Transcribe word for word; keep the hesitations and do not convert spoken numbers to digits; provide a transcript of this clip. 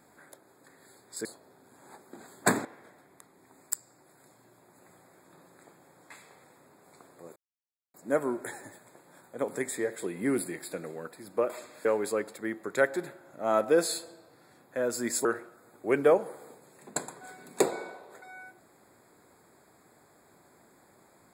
Six. But never, I don't think she actually used the extended warranties, but she always likes to be protected. Uh, this has the sliding window.